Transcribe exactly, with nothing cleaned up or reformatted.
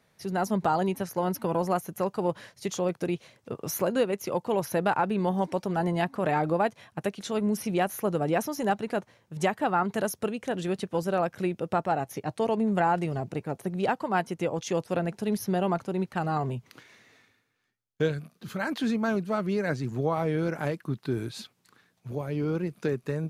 s názvom Pálenica v Slovenskom rozhlase. Celkovo ste človek, ktorý sleduje veci okolo seba, aby mohol potom na ne nejako reagovať a taký človek musí viac sledovať. Ja som si napríklad vďaka vám teraz prvýkrát v živote pozerala klip Paparazzi a to robím v rádiu napríklad. Tak vy ako máte tie oči otvorené, ktorým smerom a ktorými kanálmi? Francúzi majú dva výrazy, voyeur a écouteuse. Voyeur to je ten,